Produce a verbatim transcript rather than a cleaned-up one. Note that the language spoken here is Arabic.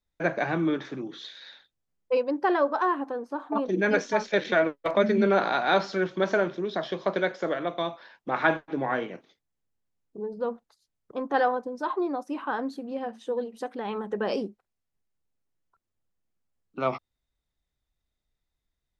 لك اهم من الفلوس. طيب انت لو بقى هتنصحني ان انا نصيحة. استسهل في علاقاتي، ان انا اصرف مثلا فلوس عشان خاطر اكسب علاقه مع حد معين. بالظبط. انت لو هتنصحني نصيحة امشي بيها في شغلي بشكل عام هتبقى ايه؟ لو